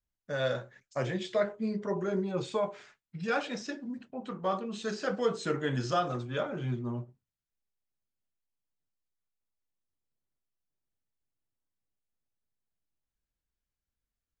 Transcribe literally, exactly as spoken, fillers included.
É, a gente está com um probleminha só. Viagem é sempre muito conturbada. Não sei se é boa de se organizar nas viagens, não.